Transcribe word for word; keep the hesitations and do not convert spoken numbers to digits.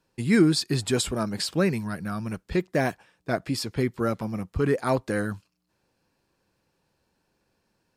use is just what I'm explaining right now. I'm going to pick that, that piece of paper up. I'm going to put it out there.